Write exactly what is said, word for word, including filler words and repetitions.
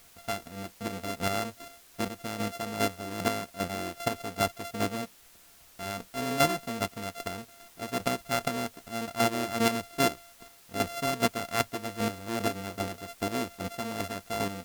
Vietnam, he became someone who's the leader of a social justice movement. Um, and another thing that connects them is that both Catholics and Ali are ministers. It's said that their activism is rooted in a religious belief. In some ways, that's why